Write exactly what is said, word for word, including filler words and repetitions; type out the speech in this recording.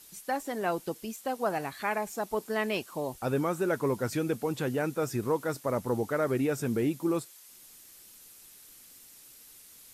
Estás en la autopista Guadalajara-Zapotlanejo. Además de la colocación de ponchallantas y rocas para provocar averías en vehículos,